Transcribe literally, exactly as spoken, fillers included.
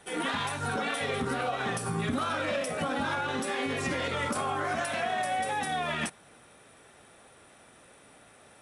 That's the way you do it. You money for nothing and you take it for it.